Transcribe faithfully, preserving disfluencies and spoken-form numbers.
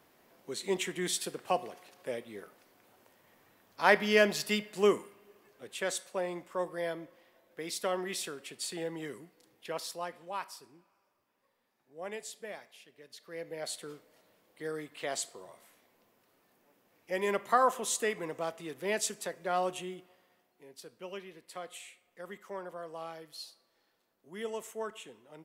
was introduced to the public that year. I B M's Deep Blue, a chess-playing program based on research at C M U, just like Watson, won its match against Grandmaster Garry Kasparov. And in a powerful statement about the advance of technology and its ability to touch every corner of our lives, Wheel of Fortune